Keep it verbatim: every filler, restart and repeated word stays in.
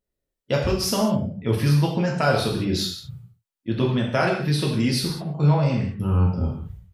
E a produção, eu fiz um documentário sobre isso. E o documentário que eu fiz sobre isso concorreu ao Emmy. Ah, tá.